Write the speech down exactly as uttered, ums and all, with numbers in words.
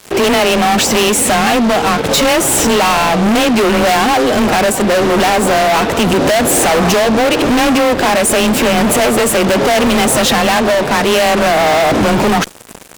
Tinerii noștri să aibă acces la mediul real în care se derulează activități sau joburi, mediul care să influențeze, să-i determine să-și aleagă o carieră în cunoștință.